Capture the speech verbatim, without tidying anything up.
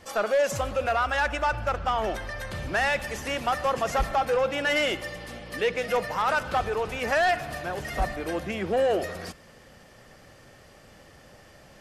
सर्वे संतु निरामया की बात करता हूं। मैं किसी मत और मजहब का विरोधी नहीं, लेकिन जो भारत का विरोधी है मैं उसका विरोधी हूं।